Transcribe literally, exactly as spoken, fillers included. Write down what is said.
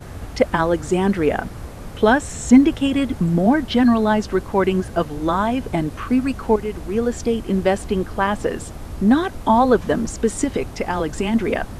to Alexandria, plus syndicated more generalized recordings of live and pre-recorded real estate investing classes, not all of them specific to Alexandria.